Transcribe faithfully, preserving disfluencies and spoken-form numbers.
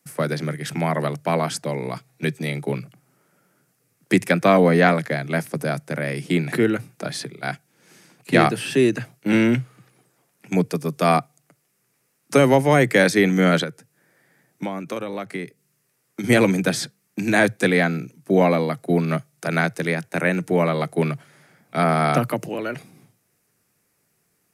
leffat esimerkiksi Marvel-palastolla nyt niin kuin pitkän tauon jälkeen leffateattereihin. Kyllä. Tai silleen. Kiitos ja, siitä. Mm, mutta tota, toi on vaan vaikea siinä myös, että mä oon todellakin mieluummin tässä näyttelijän puolella kun, tai näyttelijättären puolella kun... Ää, takapuolella.